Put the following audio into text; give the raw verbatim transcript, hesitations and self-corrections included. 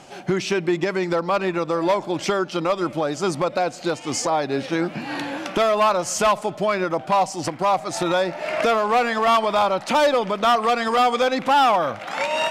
who should be giving their money to their local church and other places, but that's just a side issue. There are a lot of self-appointed apostles and prophets today that are running around without a title, but not running around with any power.